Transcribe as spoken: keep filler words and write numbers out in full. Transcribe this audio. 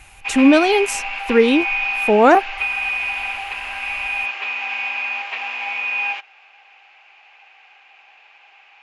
Two millions? Three? Four?